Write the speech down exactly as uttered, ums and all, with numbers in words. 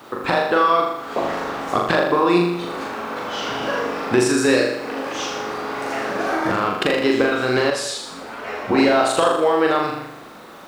A pet dog, a pet bully, this is it. Um, can't get better than this. We uh, start warming them